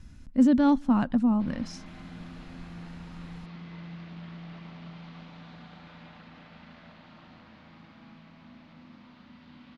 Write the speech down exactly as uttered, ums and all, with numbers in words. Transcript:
Isabel thought of all this.